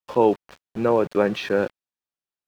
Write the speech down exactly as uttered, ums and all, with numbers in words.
hope, no adventure.